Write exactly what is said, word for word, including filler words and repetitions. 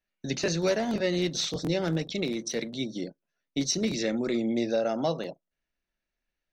Deg tazwara, iban-iyi-d ṣṣut-nni am wakken yettergigi, yettenegzam ur yemmid ara maḍi.